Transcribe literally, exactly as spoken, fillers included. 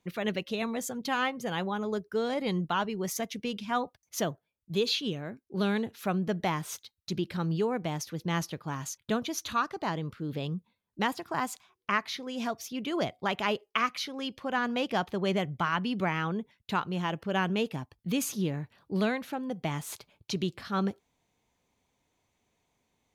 in front of a camera sometimes, and I want to look good. And Bobby was such a big help. So this year, learn from the best to become your best with Masterclass. Don't just talk about improving. Masterclass actually helps you do it. Like I actually put on makeup the way that Bobby Brown taught me how to put on makeup. This year, learn from the best to become